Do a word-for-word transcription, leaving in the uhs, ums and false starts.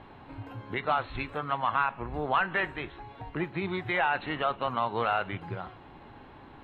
because Chaitanya Mahaprabhu wanted this. Prithivite ache jato nagara digram.